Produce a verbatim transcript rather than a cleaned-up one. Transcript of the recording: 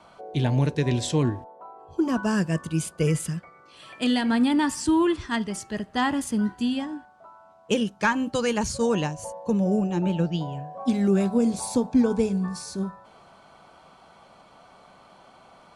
y la muerte del sol. Una vaga tristeza. En la mañana azul, al despertar, sentía el canto de las olas como una melodía. Y luego el soplo denso.